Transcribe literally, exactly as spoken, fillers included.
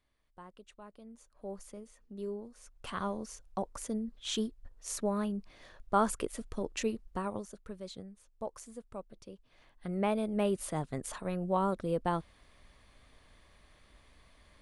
Baggage wagons, horses, mules, cows, oxen, sheep, swine, baskets of poultry, barrels of provisions, boxes of property, and men and maidservants hurrying wildly about.